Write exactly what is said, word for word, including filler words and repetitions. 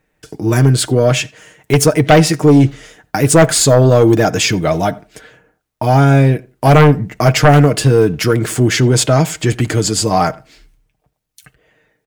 lemon squash. It's like, it basically, it's like Solo without the sugar. Like, I, I don't, I try not to drink full sugar stuff just because it's like,